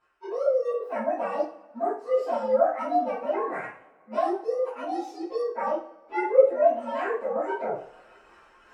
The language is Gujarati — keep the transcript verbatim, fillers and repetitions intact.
समुदाय मुख्य शहरों અને નગરોમાં બેન્કિંગ અને શિપિંગ પર પ્રભુત્વ ધરાવતો હતો.